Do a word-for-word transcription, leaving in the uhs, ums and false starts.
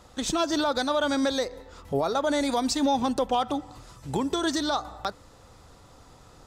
కృష్ణా జిల్లా గన్నవరం ఎమ్మెల్యే వల్లభనేని వంశీమోహన్తో పాటు గుంటూరు జిల్లా